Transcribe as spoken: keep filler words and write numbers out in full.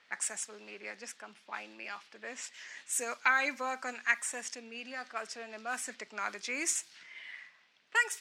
Accessible Media. Just come find me after this. So I work on access to media, culture, and immersive technologies. Thanks.